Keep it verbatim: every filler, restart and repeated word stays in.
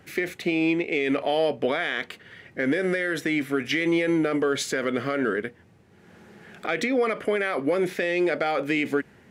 fifteen in all black, and then there's the Virginian number seven hundred. I do want to point out one thing about the Virginian